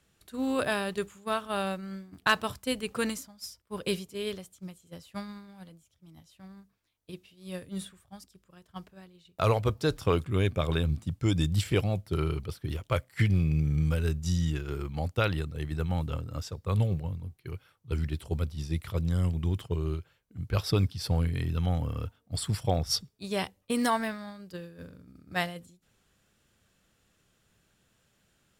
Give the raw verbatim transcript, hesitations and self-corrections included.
Surtout euh, de pouvoir euh, apporter des connaissances pour éviter la stigmatisation, la discrimination et puis euh, une souffrance qui pourrait être un peu allégée. Alors on peut peut-être, Chloé, parler un petit peu des différentes, euh, parce qu'il n'y a pas qu'une maladie euh, mentale, il y en a évidemment d'un, d'un certain nombre. Hein, donc euh, on a vu les traumatisés crâniens ou d'autres euh, personnes qui sont évidemment euh, en souffrance. Il y a énormément de maladies